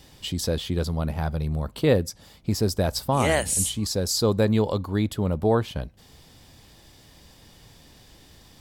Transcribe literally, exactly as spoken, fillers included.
she says she doesn't want to have any more kids. He says, that's fine. Yes. And she says, so then you'll agree to an abortion.